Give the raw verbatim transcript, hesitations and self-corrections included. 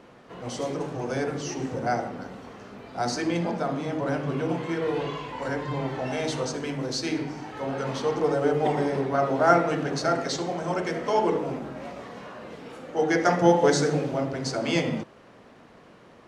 nosotros poder superarla. Asimismo también, por ejemplo, yo no quiero, por ejemplo, con eso, asimismo decir, como que nosotros debemos de valorarnos y pensar que somos mejores que todo el mundo, porque tampoco ese es un buen pensamiento.